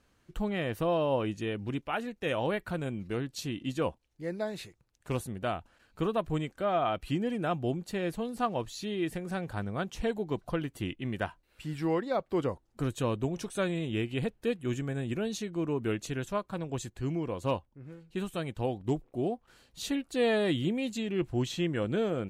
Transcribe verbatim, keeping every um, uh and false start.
통해서 이제 물이 빠질 때 어획하는 멸치이죠. 옛날식. 그렇습니다. 그러다 보니까 비늘이나 몸체에 손상 없이 생산 가능한 최고급 퀄리티입니다. 비주얼이 압도적. 그렇죠. 농축산인이 얘기했듯 요즘에는 이런 식으로 멸치를 수확하는 곳이 드물어서 음흠. 희소성이 더욱 높고 실제 이미지를 보시면은